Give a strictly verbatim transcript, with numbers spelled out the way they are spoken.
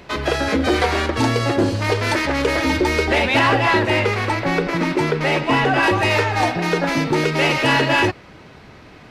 Descárgate, descárgate, descárgate.